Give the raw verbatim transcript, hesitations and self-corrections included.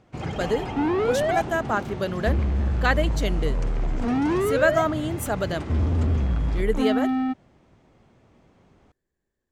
புஷ்பலதா பார்த்திபனுடன் கதை செண்டு. சிவகாமியின் சபதம். எழுதியவர்